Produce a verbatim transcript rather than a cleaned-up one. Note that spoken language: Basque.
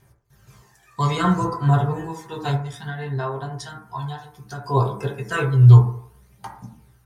Obiambok marbungu fruta indigenaren laborantzan oinarritutako ikerketa egin du.